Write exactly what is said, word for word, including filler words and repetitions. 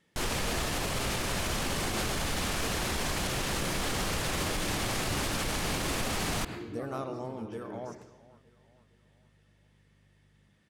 They're not alone. There are